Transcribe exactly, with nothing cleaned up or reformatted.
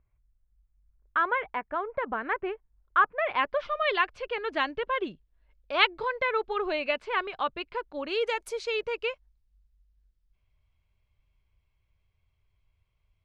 আমার অ্যাকাউন্টটা বানাতে আপনার এত সময় লাগছে কেন জানতে পারি? এক ঘন্টার ওপর হয়ে গেছে আমি অপেক্ষা করেই যাচ্ছি সেই থেকে।